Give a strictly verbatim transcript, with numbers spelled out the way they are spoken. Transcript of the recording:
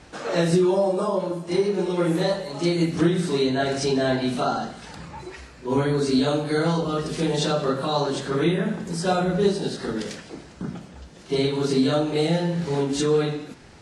As you all know, Dave and Lori met and dated briefly in nineteen ninety-five. Lori was a young girl about to finish up her college career and start her business career. Dave was a young man who enjoyed